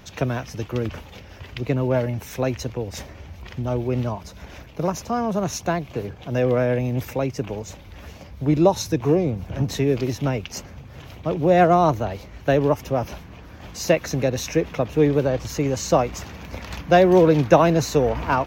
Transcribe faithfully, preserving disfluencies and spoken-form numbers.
to come out to the group. We're going to wear inflatables. No, we're not. The last time I was on a stag do and they were wearing inflatables, we lost the groom and two of his mates. Like, where are they? They were off to have sex and go to strip clubs. We were there to see the sights. They were all in dinosaur outfits.